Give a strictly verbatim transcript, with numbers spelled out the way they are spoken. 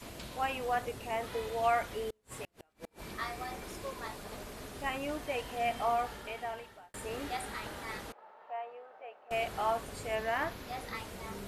Why you want to come to work in Singapore? I want to school my family. Can you take care of elderly person? Yes, I can. Can you take care of children? Yes, I can.